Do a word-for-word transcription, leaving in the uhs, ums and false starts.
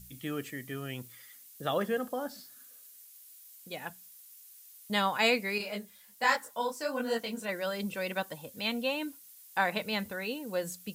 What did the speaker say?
you do what you're doing has always been a plus. Yeah. No, I agree. And that's also one of the things that I really enjoyed about the Hitman game, or Hitman three, was because